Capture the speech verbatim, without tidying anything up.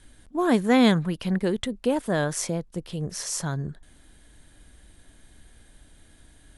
"Why, then we can go together," said the king's son.